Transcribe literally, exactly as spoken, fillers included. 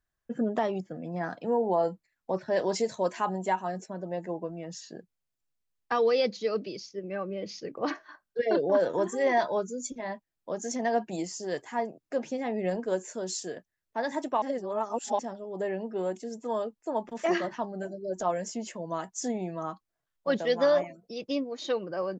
份的待遇怎么样？因为我我投我去投他们家，好像从来都没有给我过面试。啊，我也只有笔试，没有面试过。对，我我之前我之前我之前那个笔试，它更偏向于人格测试。反正他就把我太多了，我想说我的人格就是这么这么不符合他们的那个找人需求吗？至于吗？我觉得一定不是我们的问